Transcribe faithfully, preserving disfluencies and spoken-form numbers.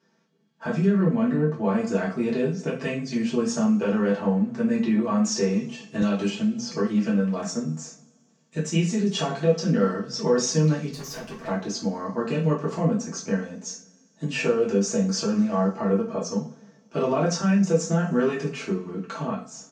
Have you ever wondered why exactly it is that things usually sound better at home than they do on stage, in auditions, or even in lessons? It's easy to chalk it up to nerves or assume that you just have to practice more or get more performance experience. And sure, those things certainly are part of the puzzle, but a lot of times that's not really the true root cause.